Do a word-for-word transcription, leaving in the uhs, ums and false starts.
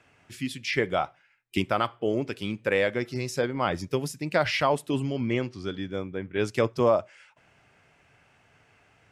difícil de chegar. Quem está na ponta, quem entrega e quem recebe mais. Então você tem que achar os teus momentos ali dentro da empresa, que é a tua...